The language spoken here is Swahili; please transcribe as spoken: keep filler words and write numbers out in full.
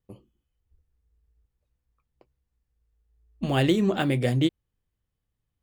Mwalimu amegandisha